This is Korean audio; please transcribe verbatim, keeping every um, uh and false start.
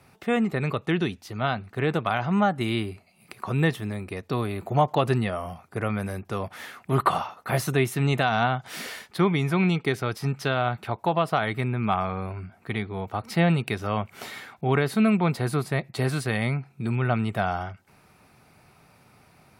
표현이 되는 것들도 있지만 그래도 말 한마디 건네주는 게 또 고맙거든요. 그러면은 또 울컥 갈 수도 있습니다. 조민송님께서 진짜 겪어봐서 알겠는 마음. 그리고 박채연님께서 올해 수능 본 재수생, 재수생 눈물 납니다.